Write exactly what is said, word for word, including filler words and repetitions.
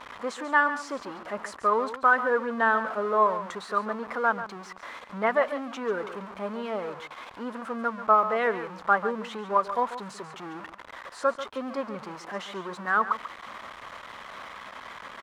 This renowned city, exposed by her renown alone to so many calamities, never endured in any age, even from the barbarians by whom she was often subdued, such indignities as she was now